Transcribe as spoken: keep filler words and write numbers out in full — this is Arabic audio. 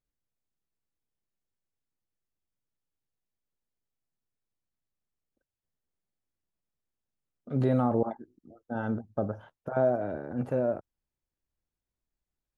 دينار واحد. نعم بالطبع. فأنت